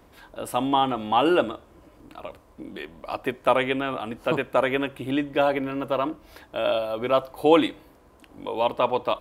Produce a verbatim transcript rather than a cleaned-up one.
සම්මාන මල්ලම අර අතිත් අරගෙන අනිත් අතිත් අරගෙන කිහිලිත් ගහගෙන යන තරම් විරාට් කොහ්ලි වාර්තාපොත